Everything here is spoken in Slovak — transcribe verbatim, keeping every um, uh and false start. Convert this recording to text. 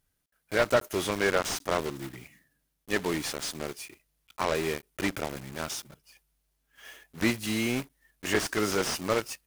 Hľa takto zomiera spravodlivý. Nebojí sa smrti, ale je pripravený na smrť. Vidí, že skrze smrť